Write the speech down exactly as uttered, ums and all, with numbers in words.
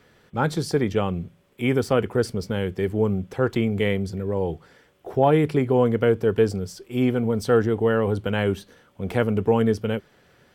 Manchester City, John, either side of Christmas now, they've won thirteen games in a row, quietly going about their business, even when Sergio Aguero has been out, when Kevin De Bruyne has been out.